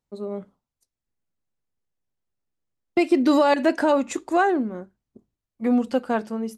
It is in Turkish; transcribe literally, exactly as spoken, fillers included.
o zaman. Peki duvarda kauçuk var mı? Yumurta kartonu